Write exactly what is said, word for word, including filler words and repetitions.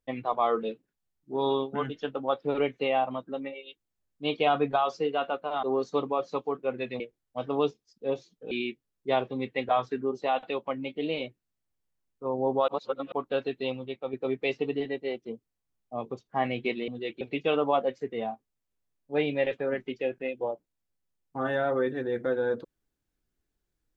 Time था पारुल। वो वो हम्म। टीचर तो बहुत फेवरेट थे यार। मतलब मैं मैं क्या अभी गांव से जाता था तो वो सर बहुत सपोर्ट करते थे। मतलब वो कि यार तुम इतने गांव से दूर से आते हो पढ़ने के लिए, तो वो बहुत सपोर्ट करते थे मुझे। कभी कभी पैसे भी दे देते थे अ, कुछ खाने के लिए मुझे। टीचर तो बहुत अच्छे थे यार। वही मेरे फेवरेट टीचर थे बहुत। हाँ यार, वैसे देखा जाए तो